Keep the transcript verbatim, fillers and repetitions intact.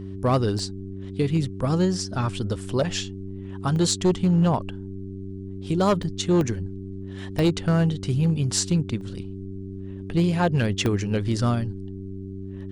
brothers, yet his brothers after the flesh understood him not. He loved children. They turned to him instinctively, but he had no children of his own.